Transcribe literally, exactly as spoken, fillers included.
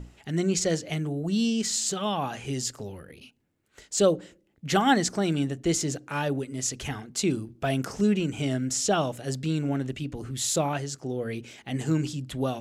And then he says, and we saw his glory. So John is claiming that this is eyewitness account too, by including himself as being one of the people who saw his glory and whom he dwelt.